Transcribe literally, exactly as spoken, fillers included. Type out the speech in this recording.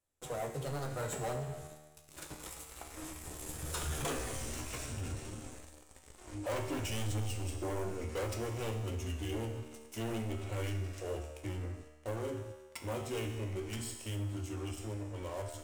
So I think I'm gonna press one. After Jesus was born at Bethlehem in Judea, during the time of King Herod, Magi from the east came to Jerusalem and asked